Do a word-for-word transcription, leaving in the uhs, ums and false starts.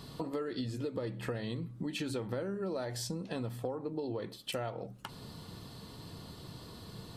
very easily by train, which is a very relaxing and affordable way to travel.